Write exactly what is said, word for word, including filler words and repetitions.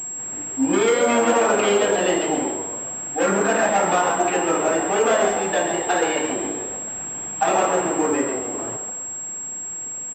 neñino neña tale tu wol bu kata farba bu ken do bari koy ma ci dan ci ala yetu ala ma ko go be